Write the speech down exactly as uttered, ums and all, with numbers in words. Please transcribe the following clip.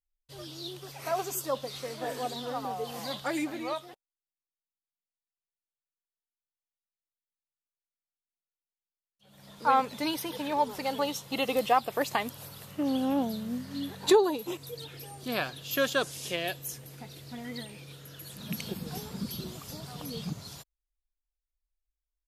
That was a still picture, but whatever. Are you videoing? Um, Denise, can you hold this again, please? You did a good job the first time. Mm. Julie! Yeah, shush up, cats. Okay, whenever you're ready.